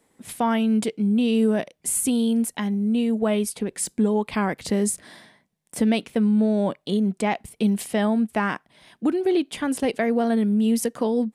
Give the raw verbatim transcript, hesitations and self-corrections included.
find new scenes and new ways to explore characters to make them more in depth in film that wouldn't really translate very well in a musical,